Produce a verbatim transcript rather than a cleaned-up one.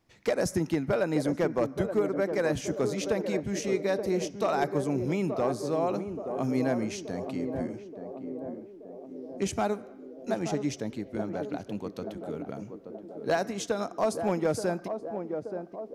Keresztényként belenézünk ebbe a tükörbe, keressük az istenképűséget, és találkozunk mindazzal, ami nem istenképű. És már nem is egy istenképű embert látunk ott a tükörben. De hát Isten azt mondja a Szent